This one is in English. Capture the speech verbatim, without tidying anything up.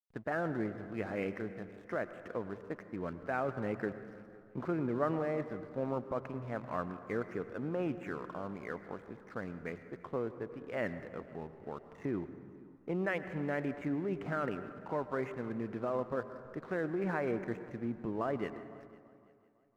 The boundaries of Lehigh Acres have stretched over sixty-one thousand acres, including the runways of the former Buckingham Army Airfield, a major Army Air Forces training base that closed at the end of World War Two. In nineteen ninety-two, Lee County, with the corporation of a new developer, declared Lehigh Acres to be blighted.